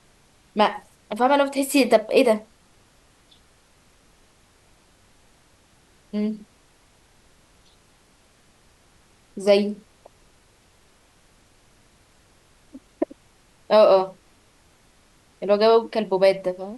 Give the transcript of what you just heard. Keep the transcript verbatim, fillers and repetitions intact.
ما فاهمه لو بتحسي طب ايه ده. مم. زي. اه اه اللي هو جو كلبوبات ده، فاهمة؟